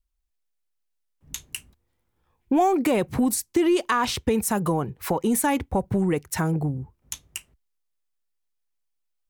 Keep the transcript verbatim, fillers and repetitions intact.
One girl put three ash pentagon for inside purple rectangle.